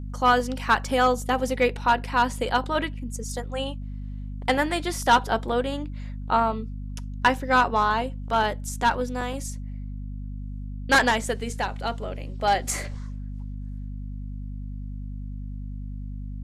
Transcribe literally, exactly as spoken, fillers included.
Claws and Cattails. That was a great podcast. They uploaded consistently, and then they just stopped uploading. Um, I forgot why, but that was nice. Not nice that they stopped uploading, but